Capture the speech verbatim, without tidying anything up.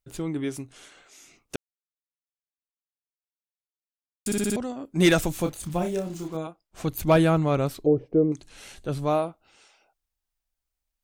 gewesen. Oder? Nee, das war vor zwei Jahren sogar. Vor zwei Jahren war das. Oh, stimmt. Das war